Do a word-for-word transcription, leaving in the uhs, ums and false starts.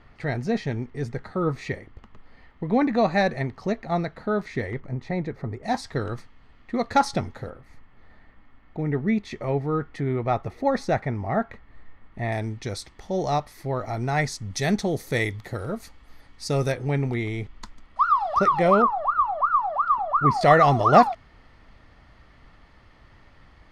transition is the curve shape. We're going to go ahead and click on the curve shape and change it from the S-curve to a custom curve. Going to reach over to about the four second mark and just pull up for a nice gentle fade curve so that when we click go, we start on the left